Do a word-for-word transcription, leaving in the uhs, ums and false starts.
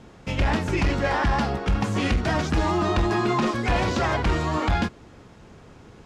Я всегда, всегда жду.